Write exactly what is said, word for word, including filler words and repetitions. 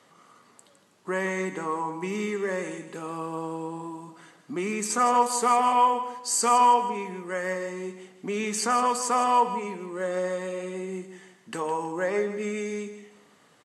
Re, do, mi, re, do. Mi, so, so, so, mi, re. Mi, so, so, mi, re. Do, re, mi.